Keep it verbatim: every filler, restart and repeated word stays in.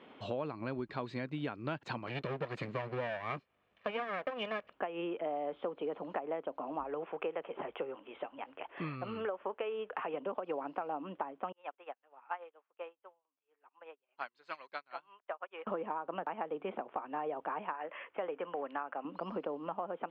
可能咧會構成一啲人咧沉迷於賭博嘅情況嘅喎嚇。係啊，當然啦，計誒數字嘅統計咧就講話老虎機咧其實係最容易上癮嘅。咁、嗯、老虎機係人都可以玩得啦，咁但係當然有啲人都話，誒、哎、老虎機都唔要諗乜嘢嘢，係唔使傷腦筋嚇。咁就可以去下，咁啊解下你啲愁煩啊，又解下即係你啲悶啊，咁咁去到咁開開心